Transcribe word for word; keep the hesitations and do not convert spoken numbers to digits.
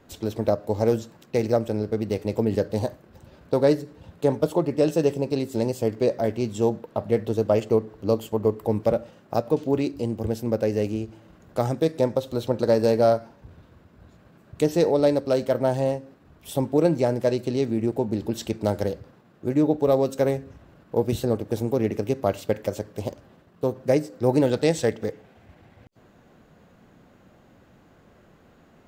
Placement आपको हर रोज़ Telegram channel पे भी देखने को मिल जाते हैं। तो गाइज़ कैंपस को डिटेल से देखने के लिए चलेंगे साइट पे आई टी जॉब अपडेट दो हज़ार बाईस dot blog spot dot com पर। आपको पूरी इन्फॉर्मेशन बताई जाएगी, कहाँ पे कैंपस प्लेसमेंट लगाया जाएगा, कैसे ऑनलाइन अप्लाई करना है। संपूर्ण जानकारी के लिए वीडियो को बिल्कुल स्किप ना करें, वीडियो को पूरा वॉच करें, ऑफिशियल नोटिफिकेशन को रीड करके पार्टिसिपेट कर सकते हैं। तो गाइज लॉगिन हो जाते हैं साइट पे।